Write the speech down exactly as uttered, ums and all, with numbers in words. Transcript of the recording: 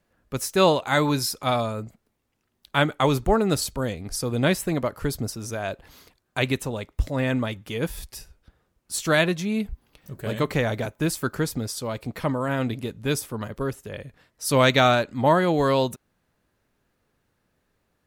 But still, I was uh, I'm I was born in the spring, so the nice thing about Christmas is that I get to like plan my gift strategy. Okay. Like, okay, I got this for Christmas, so I can come around and get this for my birthday. So I got Mario World.